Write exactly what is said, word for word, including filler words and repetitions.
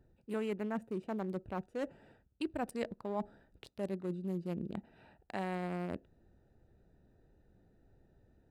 i o jedenastej siadam do pracy i pracuję około cztery godziny dziennie.